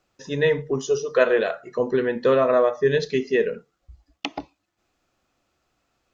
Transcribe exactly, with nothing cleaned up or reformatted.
El cine impulsó su carrera y complementó las grabaciones que hicieron.